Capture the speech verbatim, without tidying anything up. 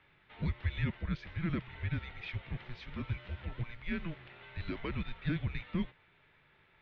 Hoy pelea por ascender a la primera división profesional del fútbol boliviano de la mano de Thiago Leitão.